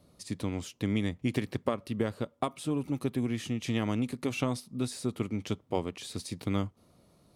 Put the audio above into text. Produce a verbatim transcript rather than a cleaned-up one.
действително ще мине. И трите партии бяха абсолютно категорични, че няма никакъв шанс да се сътрудничат повече с Цитана.